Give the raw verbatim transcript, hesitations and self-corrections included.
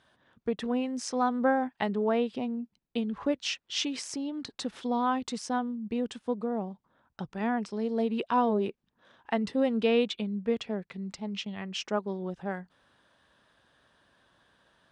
between slumber and waking, in which she seemed to fly to some beautiful girl, apparently Lady Aoi, and to engage in bitter contention and struggle with her.